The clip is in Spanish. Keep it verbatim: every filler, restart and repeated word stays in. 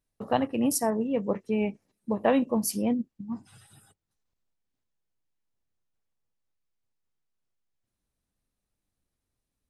tocando que nem sabia, porque vos estaba inconsciente, ¿no?